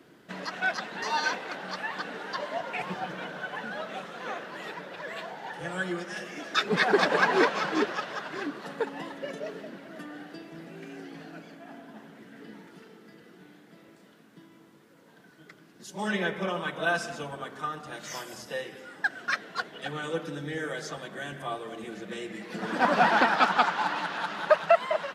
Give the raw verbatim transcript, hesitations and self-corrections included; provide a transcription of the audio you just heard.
Can't argue with that either. This morning I put on my glasses over my contacts by mistake. And when I looked in the mirror, I saw my grandfather when he was a baby.